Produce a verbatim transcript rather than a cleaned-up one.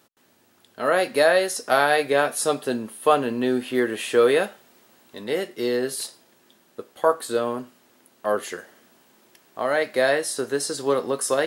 Alright guys, I got something fun and new here to show you, and it is the Park Zone Archer. Alright guys, so this is what it looks like.